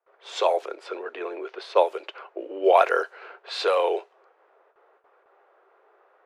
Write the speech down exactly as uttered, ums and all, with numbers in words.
solvents, and we're dealing with the solvent water. So